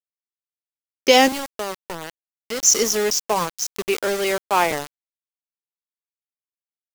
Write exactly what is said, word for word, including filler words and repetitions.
Daniel therefore, this is a response to the earlier fire.